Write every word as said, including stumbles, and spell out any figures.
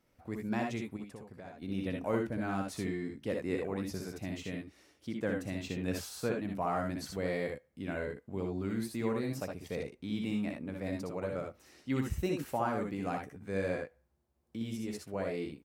With Magic, we talk about you need an opener to get the audience's attention, keep their attention. There's certain environments where, you know, we'll lose the audience, like if they're eating at an event or whatever. You would think fire would be like the easiest way